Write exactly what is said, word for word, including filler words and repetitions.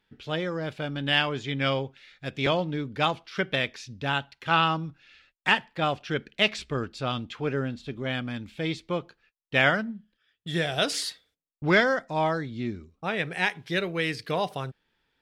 Player F M, and now, as you know, at the all-new golf trip x dot com, at Golf Trip Experts on Twitter, Instagram, and Facebook. Darren? Yes? Where are you? I am at Getaways Golf on